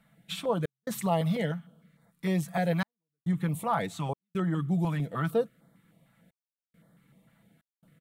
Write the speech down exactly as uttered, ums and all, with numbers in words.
sure that this line here is at an angle you can fly. So either you're Googling Earth it,